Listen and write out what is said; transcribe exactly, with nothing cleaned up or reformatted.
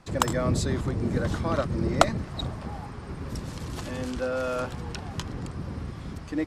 Just going to go and see if we can get a kite up in the air and uh, connect.